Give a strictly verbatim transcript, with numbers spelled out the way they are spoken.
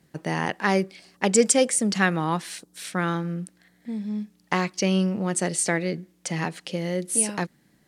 that. I I did take some time off from mm-hmm. acting once I started to have kids. Yeah. I